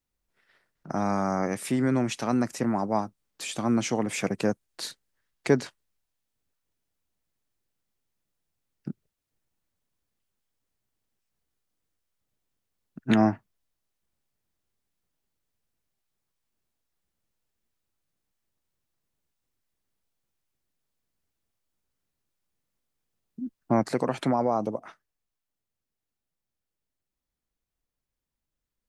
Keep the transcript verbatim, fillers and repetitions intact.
آه في منهم اشتغلنا كتير مع بعض، اشتغلنا شغل في شركات كده. اه. هتلاقوا رحتوا مع بعض بقى.